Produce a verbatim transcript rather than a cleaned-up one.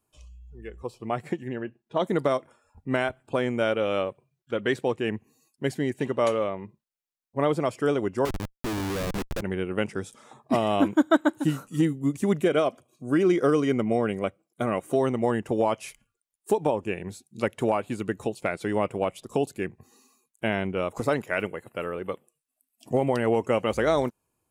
Get close to the mic. You can hear me talking about Matt playing that uh, that baseball game. Makes me think about um, when I was in Australia with Jordan, who uh, made Animated Adventures. Um, he he he would get up really early in the morning, like I don't know, four in the morning, to watch football games. Like to watch. He's a big Colts fan, so he wanted to watch the Colts game. And uh, of course, I didn't care. I didn't wake up that early. But one morning, I woke up and I was like, oh,